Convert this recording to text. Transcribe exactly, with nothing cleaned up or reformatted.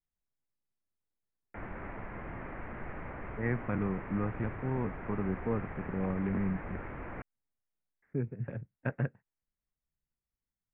Epa, lo, lo hacía por, por deporte probablemente.